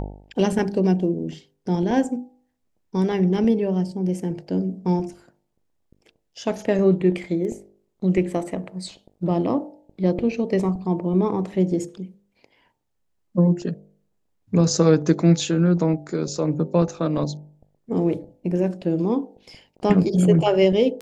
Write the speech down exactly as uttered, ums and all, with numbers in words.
La symptomatologie. Dans l'asthme, on a une amélioration des symptômes entre chaque période de crise ou d'exacerbation. Bah là, il y a toujours des encombrements entre les disciplines. Ok. Là, ça a été continu, donc euh, ça ne peut pas être un asthme. Ah oui, exactement. Donc, il s'est avéré